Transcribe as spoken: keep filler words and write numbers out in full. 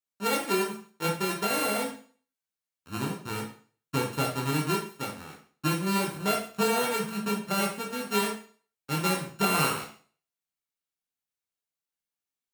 working with their dad. You don't think so try to do this somehow. Give me as much toy as you can possibly get, and then die.